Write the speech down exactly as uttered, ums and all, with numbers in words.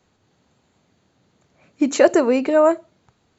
и че ты выиграла